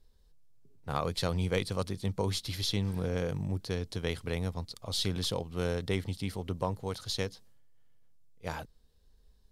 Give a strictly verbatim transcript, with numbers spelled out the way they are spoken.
Nou, ik zou niet weten wat dit in positieve zin uh, moet uh, teweeg brengen. Want als Sillissen op de, definitief op de bank wordt gezet... ja,